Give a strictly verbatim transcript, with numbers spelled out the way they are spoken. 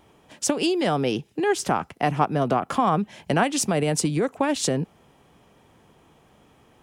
So email me, nursetalk at hotmail dot com, and I just might answer your question